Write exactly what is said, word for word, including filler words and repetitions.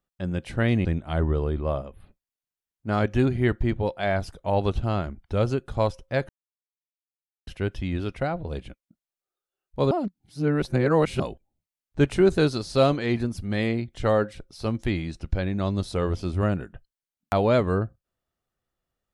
and the training I really love. Now, I do hear people ask all the time, does it cost extra to use a travel agent? Well, the truth is that some agents may charge some fees depending on the services rendered. However,